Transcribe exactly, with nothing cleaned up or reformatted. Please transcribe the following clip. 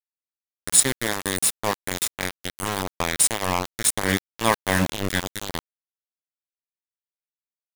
Cereal its workers have been ruled by several historic northern Indian kingdoms.